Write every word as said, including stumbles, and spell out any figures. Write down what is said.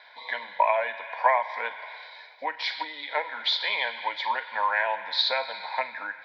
by the prophet, which we understand was written around the seven hundred